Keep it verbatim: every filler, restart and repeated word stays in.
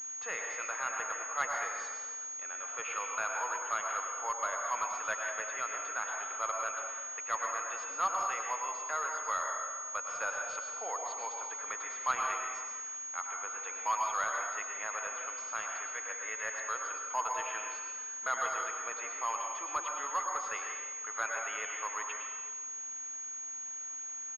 Takes in the handling of the crisis. In an official memo replying to a report by a Common Select Committee on International Development, the government does not say what those errors were, but says it supports most of the committee's findings. After visiting Montserrat and taking evidence from scientific and aid experts and politicians, members of the committee found too much bureaucracy prevented the aid from reaching.